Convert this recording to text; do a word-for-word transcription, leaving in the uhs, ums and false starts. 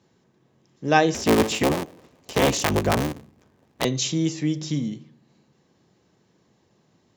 Lai Siu Chiu K Shanmugam and Chew Swee Kee